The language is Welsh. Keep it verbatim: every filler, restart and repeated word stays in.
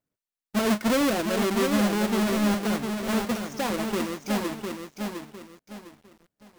Mae Graham yn un o'r ogystal ag Ellis Lee.